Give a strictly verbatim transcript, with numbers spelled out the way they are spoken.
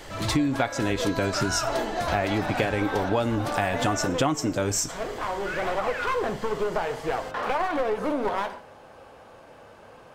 Two vaccination doses uh, you'll be getting, or one uh, Johnson and Johnson dose.